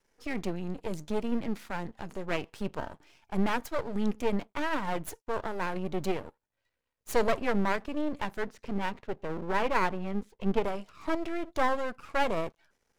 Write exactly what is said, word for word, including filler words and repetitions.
you're doing is getting in front of the right people. And that's what LinkedIn ads will allow you to do. So let your marketing efforts connect with the right audience and get a one hundred dollars credit